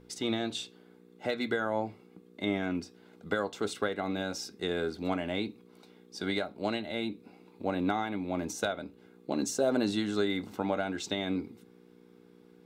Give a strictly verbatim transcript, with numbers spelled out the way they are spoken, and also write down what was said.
sixteen inch heavy barrel, and the barrel twist rate on this is one in eight. So we got one in eight, one in nine, and one in seven. one in seven is usually, from what I understand,